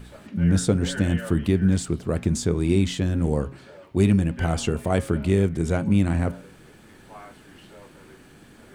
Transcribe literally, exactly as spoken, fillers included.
misunderstand forgiveness with reconciliation, or, wait a minute, Pastor, if I forgive, does that mean I have